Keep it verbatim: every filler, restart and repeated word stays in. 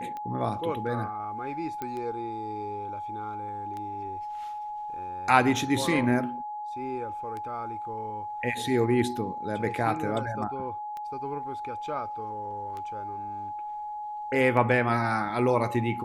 Come va? Ascolta, tutto bene? Ma hai visto ieri la finale lì? Eh, ah, dici di foro... Sinner? Sì, al Foro Italico. Eh sì, ho visto, le cioè, beccate, vabbè, è stato, ma... è stato proprio schiacciato, cioè non... Eh vabbè, ma allora ti dico,